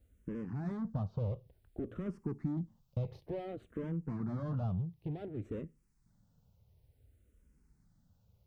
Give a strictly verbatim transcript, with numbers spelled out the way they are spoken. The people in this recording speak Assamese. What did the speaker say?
ৰেহাইৰ পাছত কোঠাছ কফি এক্সট্ৰা ষ্ট্ৰং পাউডাৰৰ দাম কিমান হৈছে